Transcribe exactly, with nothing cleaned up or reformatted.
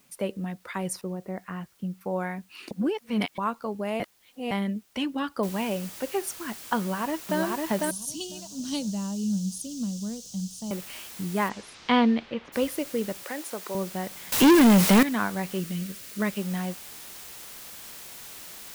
state my price for what they're asking for. We even walk away and they walk away. But guess what? A lot of them, a lot of have them seen my value and seen my worth and said yes. And it's basically the principle that even if they're not recognized, recognized